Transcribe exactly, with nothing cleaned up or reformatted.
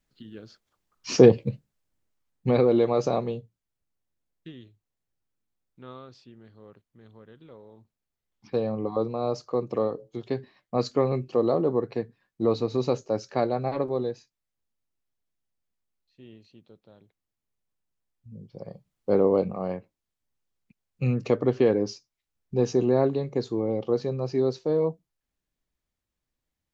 Quillas. Sí, me duele más a mí. Sí, no, sí, mejor, mejor el lobo. Sí, un lobo es más, contro- es que más controlable porque los osos hasta escalan árboles. Sí, sí, total. Sí, pero bueno, a ver. Mm, ¿Qué prefieres? ¿Decirle a alguien que su bebé recién nacido es feo